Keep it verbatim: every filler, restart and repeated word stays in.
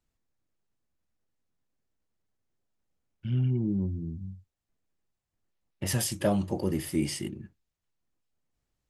Mm, esa sí está un poco difícil.